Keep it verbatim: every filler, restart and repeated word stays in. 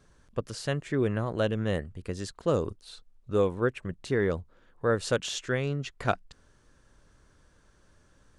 But the sentry would not let him in, because his clothes, though of rich material, were of such strange cut